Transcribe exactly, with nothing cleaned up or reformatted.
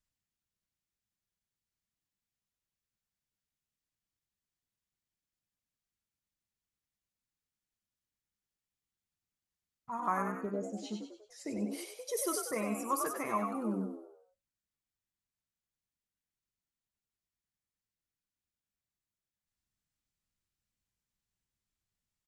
Ai, não queria assistir. Sim. E de suspense, você tem algum?